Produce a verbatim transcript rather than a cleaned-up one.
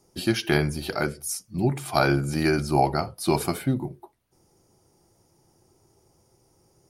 Manche stellen sich als Notfallseelsorger zur Verfügung.